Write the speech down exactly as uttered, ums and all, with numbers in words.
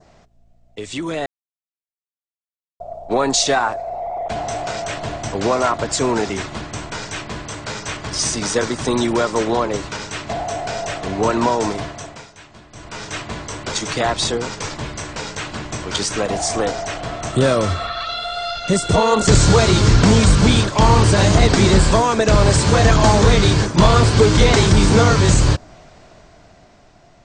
If you had one shot or one opportunity to seize everything you ever wanted in one moment, would you capture it or just let it slip? Yo. His palms are sweaty, knees weak, arms are heavy. There's vomit on his sweater already. Mom's spaghetti, he's nervous.